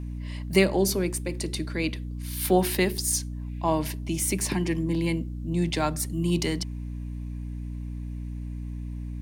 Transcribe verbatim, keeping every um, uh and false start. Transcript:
They're also expected to create four-fifths of the six hundred million new jobs needed